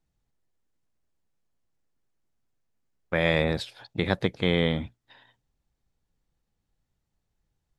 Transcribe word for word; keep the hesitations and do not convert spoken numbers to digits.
Pues fíjate que